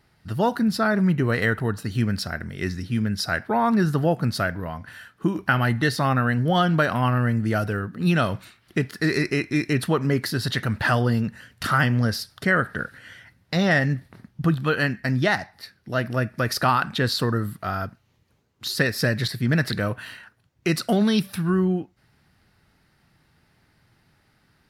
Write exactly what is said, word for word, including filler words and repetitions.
the Vulcan side of me? Do I err towards the human side of me? Is the human side wrong? Is the Vulcan side wrong? Who am I dishonoring one by honoring the other? You know, it's it, it, it's what makes this such a compelling, timeless character. And but but and, and yet, like like like Scott just sort of uh, said, said just a few minutes ago, it's only through